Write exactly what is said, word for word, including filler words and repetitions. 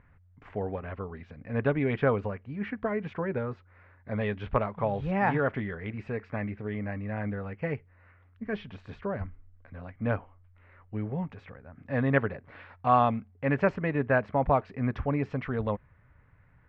for whatever reason. And the W H O is like, you should probably destroy those. And they had just put out calls yeah. year after year, eighty-six, ninety-three, ninety-nine. They're like, hey, you guys should just destroy them. And they're like, no, we won't destroy them. And they never did. Um, and it's estimated that smallpox in the twentieth century alone